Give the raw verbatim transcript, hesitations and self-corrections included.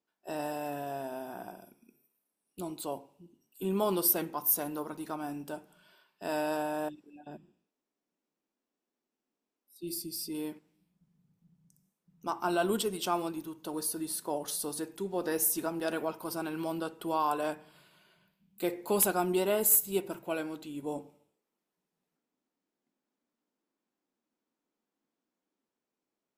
Eh, non so, il mondo sta impazzendo praticamente. Eh, sì, sì, sì. Ma alla luce, diciamo, di tutto questo discorso, se tu potessi cambiare qualcosa nel mondo attuale, che cosa cambieresti e per quale motivo?